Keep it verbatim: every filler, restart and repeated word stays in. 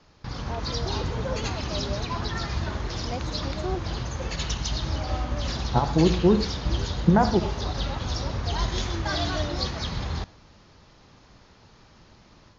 आप पूछ पूछ मैं पूछ